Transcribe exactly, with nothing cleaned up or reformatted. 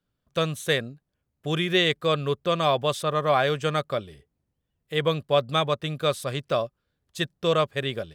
ତନ୍sh ପୁରୀରେ ଏକ ନୂତନ ଅବସରର ଆୟୋଜନ କଲେ ଏବଂ ପଦ୍ମାବତୀଙ୍କ ସହିତ ଚିତ୍ତୋର ଫେରିଗଲେ ।